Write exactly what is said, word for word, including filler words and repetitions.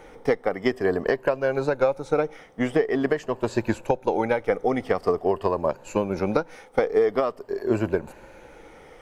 Tekrar getirelim ekranlarınıza. Galatasaray yüzde elli beş nokta sekiz topla oynarken on iki haftalık ortalama sonucunda Galatasaray özür dilerim.